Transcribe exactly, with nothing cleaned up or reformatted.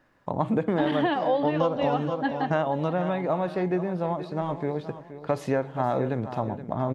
falan değil mi? Hemen Oluyor onlar oluyor. onlar he, onları hemen, ama şey dediğin zaman işte ne yapıyor? İşte kasiyer, ha öyle mi? Tamam. Ha,